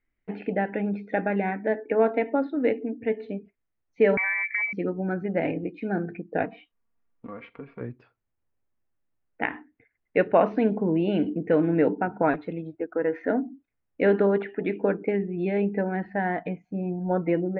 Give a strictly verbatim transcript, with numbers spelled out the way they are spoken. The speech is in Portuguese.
Acho que dá pra gente trabalhar. dá- Eu até posso ver com- pra ti se eu consigo algumas ideias e te mando o que tu acha. Eu acho perfeito. Tá. Eu posso incluir, então, no meu pacote ali de decoração, eu dou tipo de cortesia, então, essa, esse modelo